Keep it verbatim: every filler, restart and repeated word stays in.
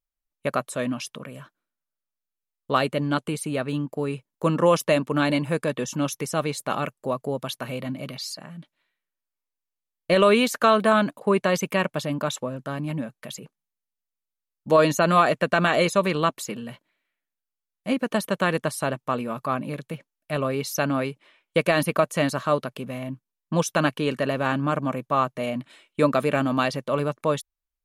ja katsoi nosturia. Laite natisi ja vinkui, kun ruosteenpunainen hökötys nosti savista arkkua kuopasta heidän edessään. Eloise Kaldaan huitaisi kärpäsen kasvoiltaan ja nyökkäsi. Voin sanoa, että tämä ei sovi lapsille. Eipä tästä taideta saada paljoakaan irti, Eloise sanoi ja käänsi katseensa hautakiveen, mustana kiiltelevään marmoripaateen, jonka viranomaiset olivat poistaneet.